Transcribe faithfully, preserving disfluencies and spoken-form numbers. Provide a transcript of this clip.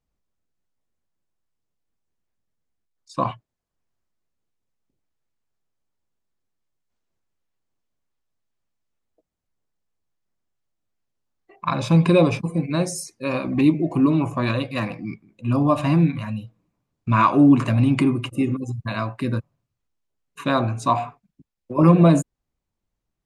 صح. علشان كده بشوف الناس آه، بيبقوا كلهم رفيعين يعني، اللي هو فاهم يعني، معقول ثمانين كيلو بالكتير مثلا او كده. فعلا صح. بقول هم